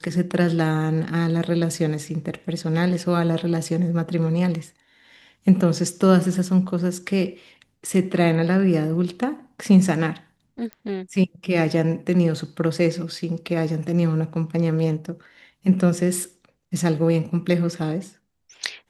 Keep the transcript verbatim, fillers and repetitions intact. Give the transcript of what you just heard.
que se trasladan a las relaciones interpersonales o a las relaciones matrimoniales. Entonces, todas esas son cosas que se traen a la vida adulta sin sanar, Ujú. sin que hayan tenido su proceso, sin que hayan tenido un acompañamiento. Entonces, es algo bien complejo, ¿sabes?